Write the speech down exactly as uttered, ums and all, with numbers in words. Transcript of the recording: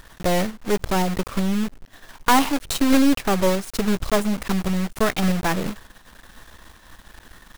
"There," replied the Queen. "I have too many troubles to be pleasant company for anybody."